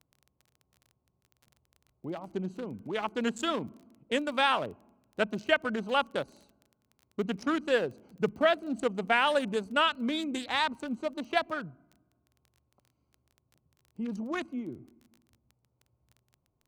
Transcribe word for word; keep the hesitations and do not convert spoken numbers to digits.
We often assume, we often assume in the valley that the shepherd has left us. But the truth is, the presence of the valley does not mean the absence of the shepherd. He is with you.